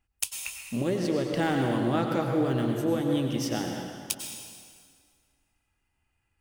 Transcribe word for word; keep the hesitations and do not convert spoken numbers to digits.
Mwezi wa tano wa mwaka huwa na mvua nyingi sana.